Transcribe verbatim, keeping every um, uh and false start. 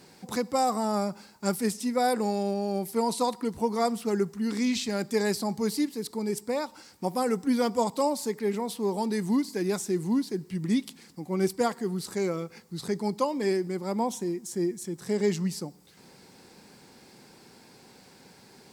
On prépare un, un festival, on fait en sorte que le programme soit le plus riche et intéressant possible, c'est ce qu'on espère. Mais enfin, le plus important, c'est que les gens soient au rendez-vous, c'est-à-dire c'est vous, c'est le public. Donc on espère que vous serez, euh, vous serez contents, mais, mais vraiment, c'est, c'est, c'est très réjouissant.